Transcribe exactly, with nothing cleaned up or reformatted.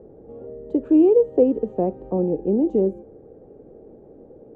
To create a fade effect on your images,